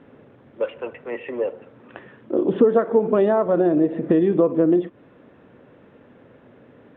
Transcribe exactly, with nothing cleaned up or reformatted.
bastante conhecimento. O senhor já acompanhava, né, nesse período, obviamente,